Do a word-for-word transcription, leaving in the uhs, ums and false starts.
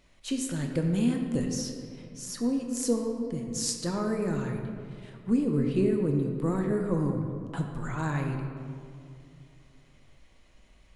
She's like Amanthus, sweet-souled and starry-eyed. We were here when you brought her home, a bride.